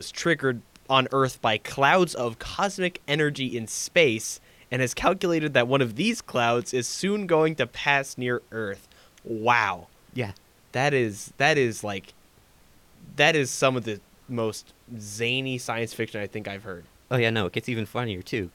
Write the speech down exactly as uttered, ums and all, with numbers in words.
was triggered on Earth by clouds of cosmic energy in space, and has calculated that one of these clouds is soon going to pass near Earth. Wow. Yeah. That is, that is like, that is some of the most zany science fiction I think I've heard. Oh, yeah, no, it gets even funnier, too.